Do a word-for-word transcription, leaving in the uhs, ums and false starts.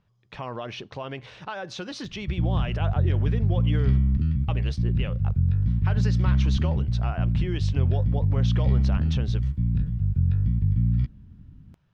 car ridership climbing. Uh, so this is G B wide. Uh, you know, within what you're, I mean, this, you know, uh, how does this match with Scotland? Uh, I'm curious to know what what where Scotland's at in terms of